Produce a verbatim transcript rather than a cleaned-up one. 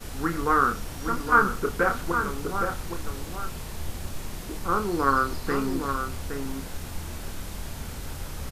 relearn. Sometimes the best way to the best way to learn, to unlearn things, unlearn things